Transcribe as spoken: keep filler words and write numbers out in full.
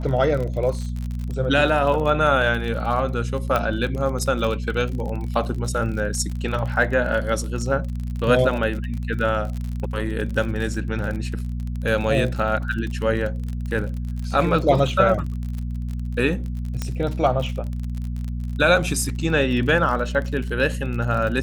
معين وخلاص وزي ما لا لا هو انا يعني اقعد اشوفها اقلبها، مثلا لو الفراخ بقوم حاطط مثلا سكينه او حاجه اغزغزها لغايه لما يبين كده الدم نزل منها نشف، ميتها قلت شويه كده. اما الكفته ايه السكينه تطلع ناشفه؟ لا لا مش السكينه، يبان على شكل الفراخ انها